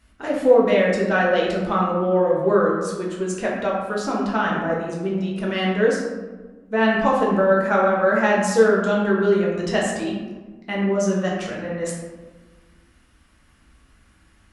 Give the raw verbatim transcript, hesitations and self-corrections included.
I forbear to dilate upon the war of words which was kept up for some time by these windy commanders. Van Poffenburgh, however, had served under William the Testy, and was a veteran in his